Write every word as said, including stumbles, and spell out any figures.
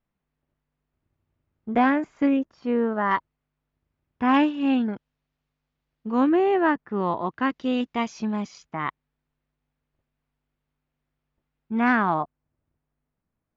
断水中は大変ご迷惑をおかけいたしました。なお